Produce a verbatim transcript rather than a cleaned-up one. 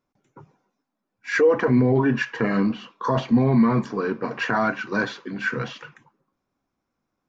Shorter mortgage terms cost more monthly but charge less interest.